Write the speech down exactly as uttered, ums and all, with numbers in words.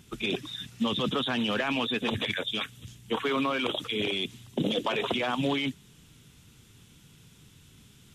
porque nosotros añoramos esa integración. Yo fui uno de los que me parecía muy